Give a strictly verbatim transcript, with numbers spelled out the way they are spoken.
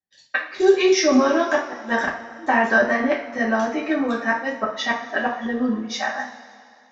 اکنون این شما را قدم به قدم در دادن اطلاعاتی که مرتبط با شرط راهنمون می‌شود.